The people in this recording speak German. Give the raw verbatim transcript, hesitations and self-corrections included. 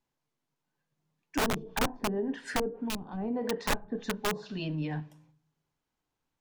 Durch Appeln führt nur eine getaktete Buslinie.